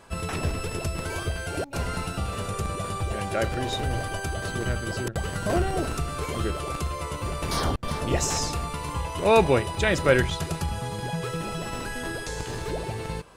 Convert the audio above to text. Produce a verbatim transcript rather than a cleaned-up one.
Gonna die pretty soon. Let's see what happens here. Oh no! Oh good. Yes! Oh boy, giant spiders.